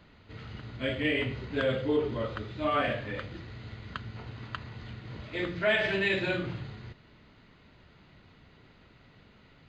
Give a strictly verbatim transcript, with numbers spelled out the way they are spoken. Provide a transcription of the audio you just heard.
against the bourgeois society. Impressionism